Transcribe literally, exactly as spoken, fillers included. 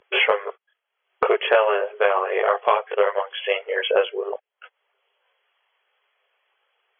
from Coachella Valley are popular among seniors as well.